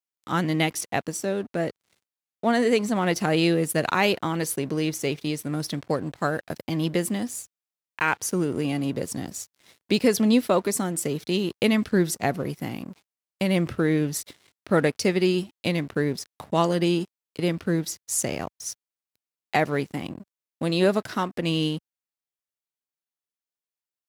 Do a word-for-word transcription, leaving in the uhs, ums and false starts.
on the next episode, but one of the things I want to tell you is that I honestly believe safety is the most important part of any business, absolutely any business. Because when you focus on safety, it improves everything. It improves productivity, it improves quality, it improves sales, everything. When you have a company